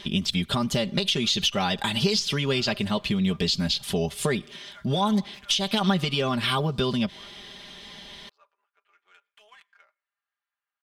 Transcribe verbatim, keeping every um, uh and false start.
interview content, make sure you subscribe. And here's three ways I can help you in your business for free. One, check out my video on how we're building a